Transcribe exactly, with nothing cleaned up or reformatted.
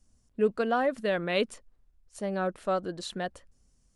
"Look alive there, mate," sang out Father De Smet.